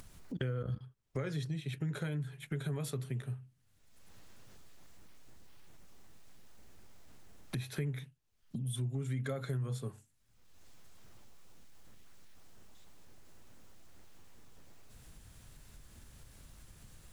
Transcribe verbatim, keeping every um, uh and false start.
Ja, weiß ich nicht. Ich bin kein, ich bin kein Wassertrinker. Ich trinke so gut wie gar kein Wasser.